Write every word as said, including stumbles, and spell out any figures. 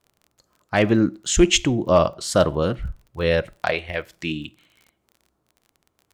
I will switch to a server where I have the